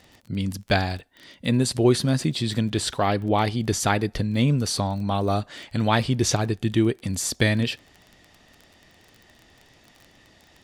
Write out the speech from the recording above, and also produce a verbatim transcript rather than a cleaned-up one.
means bad. In this voice message, he's going to describe why he decided to name the song Mala and why he decided to do it in Spanish.